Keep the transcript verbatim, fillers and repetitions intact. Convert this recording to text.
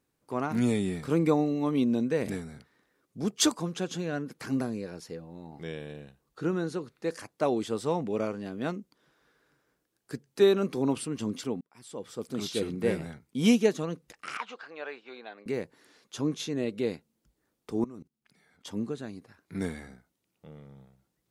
거나 예, 예. 그런 경험이 있는데 네네. 무척 검찰청에 가는데 당당하게 가세요. 네. 그러면서 그때 갔다 오셔서 뭐라 그러냐면 그때는 돈 없으면 정치를 할 수 없었던 그렇죠. 시절인데 네네. 이 얘기가 저는 아주 강렬하게 기억이 나는 게 정치인에게 돈은 정거장이다. 네. 음.